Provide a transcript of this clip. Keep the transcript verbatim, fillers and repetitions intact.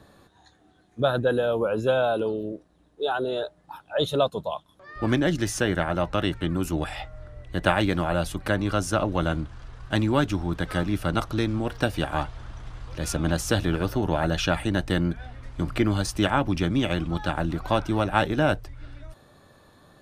بهدلة وعزال ويعني عيشة لا تطاق. ومن أجل السير على طريق النزوح يتعين على سكان غزة أولاً أن يواجهوا تكاليف نقل مرتفعة. ليس من السهل العثور على شاحنة يمكنها استيعاب جميع المتعلقات والعائلات